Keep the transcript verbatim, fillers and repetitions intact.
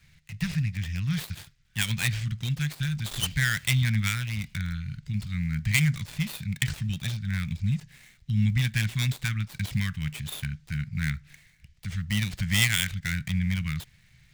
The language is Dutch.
En dat vind ik dus heel lastig. Ja, want even voor de context, hè. Dus, dus per één januari uh, komt er een uh, dringend advies, een echt verbod is het inderdaad nog niet, om mobiele telefoons, tablets en smartwatches uh, te, nou ja, te verbieden of te weren eigenlijk in de middelbare school.